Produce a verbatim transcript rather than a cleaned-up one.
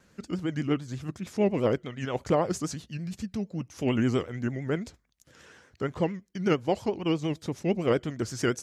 ist, wenn die Leute sich wirklich vorbereiten und ihnen auch klar ist, dass ich ihnen nicht die Doku vorlese in dem Moment. Dann kommen in der Woche oder so zur Vorbereitung, das ist ja jetzt